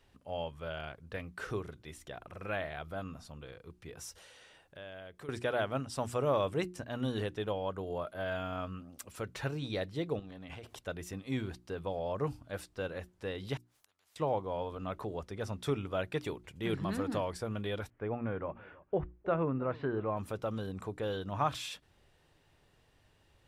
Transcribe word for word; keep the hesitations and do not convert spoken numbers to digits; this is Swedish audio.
av eh, den kurdiska räven som det uppges. Eh, kurdiska räven som för övrigt, en nyhet idag då, eh, för tredje gången är häktad i sin utevaro efter ett eh, jättebeslag av narkotika som Tullverket gjort. Det gjorde mm. man för ett tag sedan, men det är rättegång nu då. åttahundra kilo amfetamin, kokain och hasch.